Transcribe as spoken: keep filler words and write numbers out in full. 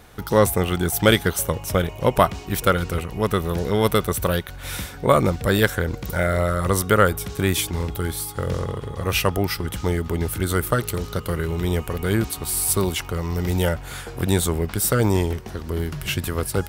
Классно же, дед. Смотри, как встал. Смотри. Опа. И вторая тоже. Вот это, вот это страйк. Ладно, поехали. Э, разбирать трещину, то есть э, расшабушивать мы ее будем фрезой факел, которые у меня продаются. Ссылочка на меня внизу в описании. Как бы пишите в WhatsApp,